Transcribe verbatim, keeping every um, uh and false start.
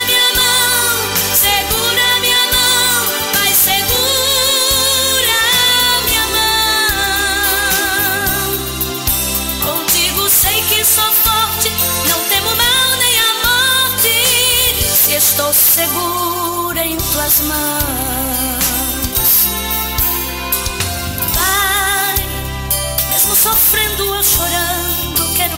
Segura em tuas mãos. Pai, mesmo sofrendo ou chorando, quero